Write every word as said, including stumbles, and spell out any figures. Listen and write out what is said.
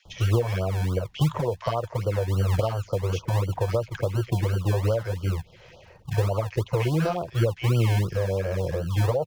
incisione al piccolo parco della Rimembranza dove sono ricordati i caduti delle due guerre di, della Vacca Torina, gli alpini eh, di Rocca